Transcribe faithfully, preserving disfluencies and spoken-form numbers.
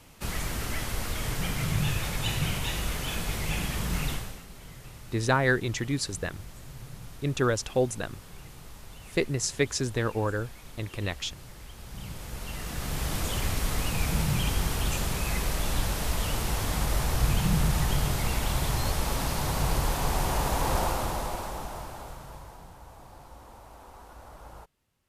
Desire introduces them. Interest holds them. Fitness fixes their order and connection.